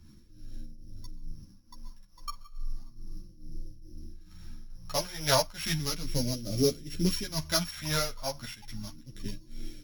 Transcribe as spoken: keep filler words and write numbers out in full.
Kommen Sie in die Hauptgeschichte weiter voran. Also ich muss hier noch ganz viel Hauptgeschichte machen. Okay.